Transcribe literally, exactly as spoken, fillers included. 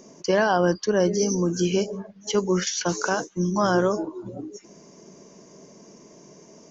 guhohotera abaturage mu gihe cyo gusaka intwaro